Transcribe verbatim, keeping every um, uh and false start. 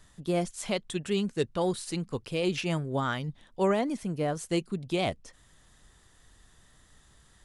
Guests had to drink the toasting Caucasian wine or anything else they could get.